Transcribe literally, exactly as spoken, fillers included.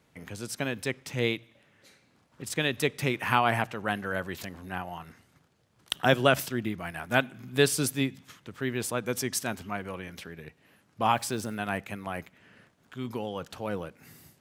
because it's going to dictate, it's going to dictate how I have to render everything from now on. I've left three D by now. That, this is the, the previous slide. That's the extent of my ability in three D. Boxes, and then I can like Google a toilet.